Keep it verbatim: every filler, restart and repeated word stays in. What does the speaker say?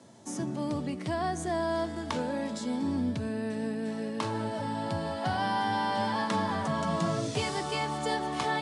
Because of the virgin birth.